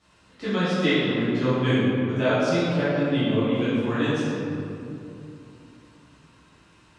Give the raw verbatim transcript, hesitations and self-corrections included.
to my stateroom until noon, without seeing Captain Nemo even for an instant.